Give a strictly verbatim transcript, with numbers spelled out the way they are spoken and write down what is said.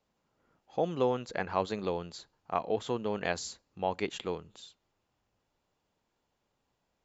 Home loans and housing loans are also known as mortgage loans